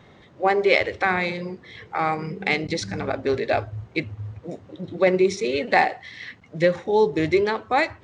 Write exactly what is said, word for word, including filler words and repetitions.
one day at a time, um, and just kind of like build it up. It when they say that the whole building up part